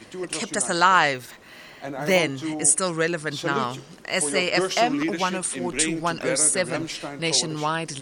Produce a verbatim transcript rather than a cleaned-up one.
kept us alive then is still relevant now. S A F M one oh four to one oh seven nationwide.